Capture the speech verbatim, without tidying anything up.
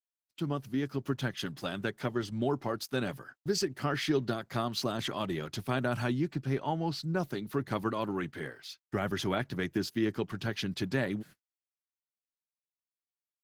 month vehicle protection plan that covers more parts than ever. Visit carshield dot com slash audio to find out how you could pay almost nothing for covered auto repairs. Drivers who activate this vehicle protection today